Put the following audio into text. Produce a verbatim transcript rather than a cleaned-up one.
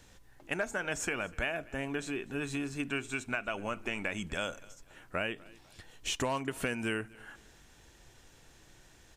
And that's not necessarily a bad thing. There's just, there's just, there's just not that one thing that he does, right? Strong defender.